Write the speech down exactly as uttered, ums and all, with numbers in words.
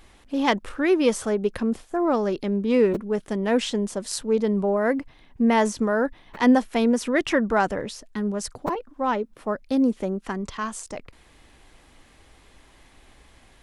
He had previously become thoroughly imbued with the notions of Swedenborg, Mesmer, and the famous Richard brothers, and was quite ripe for anything fantastic.